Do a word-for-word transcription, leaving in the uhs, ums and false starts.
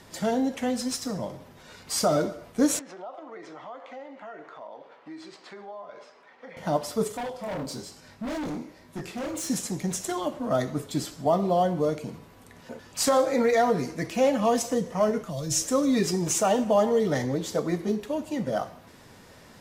Turn the transistor on. So this is another reason HiCAM protocol uses two wires. It helps with fault tolerances, meaning the C A N system can still operate with just one line working. So in reality, the C A N high-speed protocol is still using the same binary language that we've been talking about.